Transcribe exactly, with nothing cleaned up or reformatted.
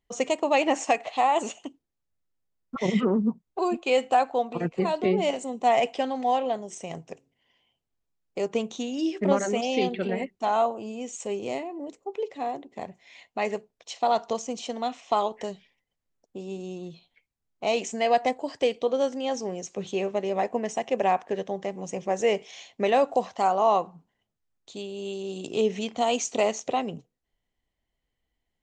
Você quer que eu vá aí na sua casa? Porque tá Pode complicado ser. mesmo, tá? É que eu não moro lá no centro. Eu tenho que ir Você pro mora no sítio, centro e né? tal, e isso aí é muito complicado, cara. Mas eu te falar, tô sentindo uma falta e é isso, né? Eu até cortei todas as minhas unhas, porque eu falei, vai começar a quebrar, porque eu já tô um tempo sem fazer. Melhor eu cortar logo, que evita estresse pra mim.